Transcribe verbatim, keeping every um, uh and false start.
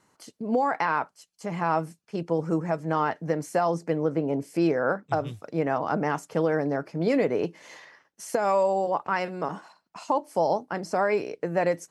t- more apt to have people who have not themselves been living in fear mm-hmm. of, you know, a mass killer in their community. So I'm hopeful. I'm sorry that it's